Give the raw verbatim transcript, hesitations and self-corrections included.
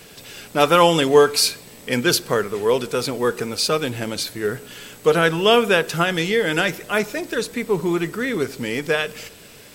Now, that only works in this part of the world. It doesn't work in the southern hemisphere. But I love that time of year, and I, th- I think there's people who would agree with me that